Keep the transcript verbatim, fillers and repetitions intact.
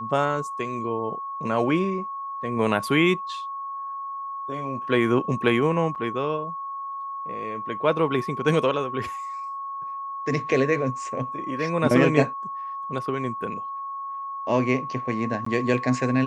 Advance, tengo una Wii, tengo una Switch, tengo un Play, do, un Play uno, un Play dos, eh, un Play cuatro, Play cinco, tengo todas las de Play. Tenés caleta de consola. Y tengo una, no Super, Ni- una Super Nintendo. Oh, qué, qué joyita. Yo, yo alcancé a tener